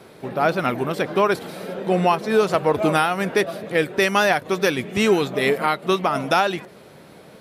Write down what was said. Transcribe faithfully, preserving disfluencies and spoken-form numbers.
En algunos sectores, como ha sido desafortunadamente el tema de actos delictivos, de actos vandálicos.